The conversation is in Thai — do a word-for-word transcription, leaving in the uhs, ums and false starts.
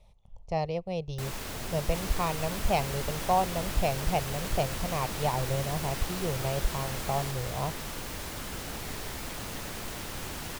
จะเรียกไงดีเหมือนเป็นพานน้ำแข็งหรือเป็นก้อนน้ำแข็งแผ่นน้ำแข็งขนาดใหญ่เลยนะคะที่อยู่ในทางตอนเหนือ